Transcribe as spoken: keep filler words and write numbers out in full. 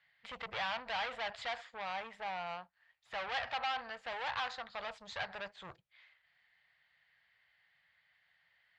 انتي تبقي عنده عايزة تشيف وعايزة سواق، طبعا سواق عشان خلاص مش قادرة تسوقي.